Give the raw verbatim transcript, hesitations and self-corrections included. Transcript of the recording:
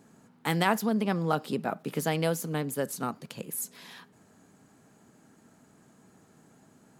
And that's one thing I'm lucky about, because I know sometimes that's not the case.